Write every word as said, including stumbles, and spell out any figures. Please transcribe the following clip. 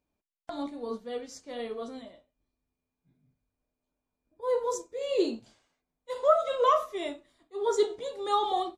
That monkey was very scary, wasn't it? But it was big. Why are you laughing? It was a big male monkey.